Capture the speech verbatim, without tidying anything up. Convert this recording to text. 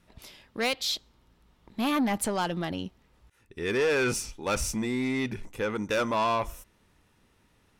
Rich, man, that's a lot of money. It is. Les Snead, Kevin Demoff.